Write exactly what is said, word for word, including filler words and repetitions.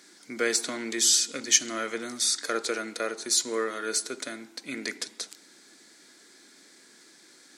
Based on this additional evidence, Carter and Artis were arrested and indicted.